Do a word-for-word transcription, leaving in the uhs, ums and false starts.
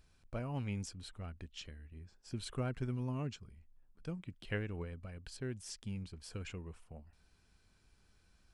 By all means, subscribe to charities. Subscribe to them largely, but don't get carried away by absurd schemes of social reform.